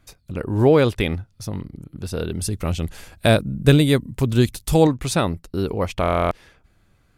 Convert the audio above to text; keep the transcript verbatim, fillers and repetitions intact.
eller royaltyn som vi säger i musikbranschen, eh, den ligger på drygt tolv procent i Årsta.